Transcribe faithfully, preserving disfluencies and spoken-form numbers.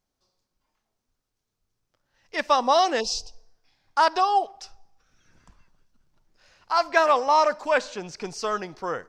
If I'm honest, I don't. I've got a lot of questions concerning prayer.